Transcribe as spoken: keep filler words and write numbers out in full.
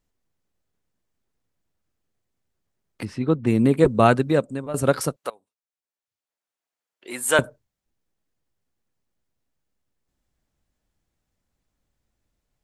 किसी को देने के बाद भी अपने पास रख सकता हूँ? इज्जत।